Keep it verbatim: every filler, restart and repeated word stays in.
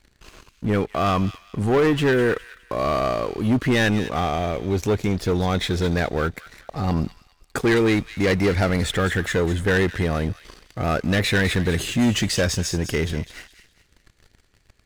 you know, um, Voyager uh, U P N uh, was looking to launch as a network. Um, clearly, the idea of having a Star Trek show was very appealing. Uh, Next Generation had been a huge success in syndication.